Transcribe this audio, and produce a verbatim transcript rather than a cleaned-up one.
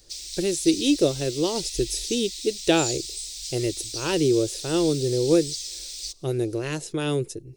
But as the eagle had lost its feet, it died, and its body was found in a wood on the Glass Mountain.